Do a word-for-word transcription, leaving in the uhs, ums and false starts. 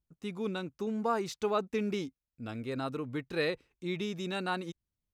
ಇವತ್ತಿಗೂ ನಂಗ್ ತುಂಬಾ ಇಷ್ಟವಾದ್ ತಿಂಡಿ. ನಂಗೇನಾದ್ರೂ ಬಿಟ್ರೆ ಇಡೀ ದಿನ ನಾನ್